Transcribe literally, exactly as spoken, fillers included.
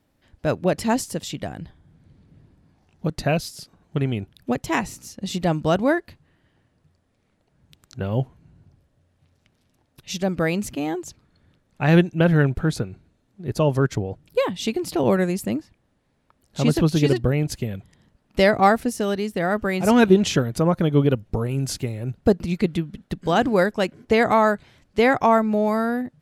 But what tests have she done? What tests? What do you mean? What tests? Has she done blood work? No. Has she done brain scans? I haven't met her in person. It's all virtual. Yeah, she can still order these things. How she's am I supposed a, to get a, a brain scan? There are facilities. There are brain scans. I don't have insurance. I'm not going to go get a brain scan. But you could do, do blood work. Like there are, there are more